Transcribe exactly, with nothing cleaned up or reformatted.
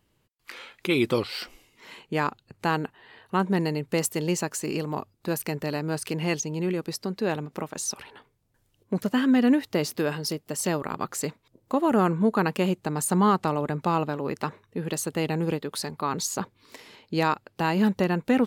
Kiitos. Ja tämän Lantmännenin pestin lisäksi Ilmo työskentelee myöskin Helsingin yliopiston työelämäprofessorina. Mutta tähän meidän yhteistyöhön sitten seuraavaksi. Kovoro on mukana kehittämässä maatalouden palveluita yhdessä teidän yrityksen kanssa. Ja tämä ihan teidän